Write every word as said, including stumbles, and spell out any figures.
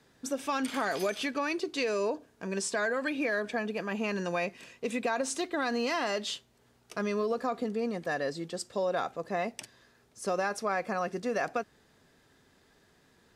The fun part. What you're going to do, I'm going to start over here. I'm trying to get my hand in the way. If you got a sticker on the edge, I mean, well, look how convenient that is. You just pull it up, okay? So that's why I kind of like to do that. But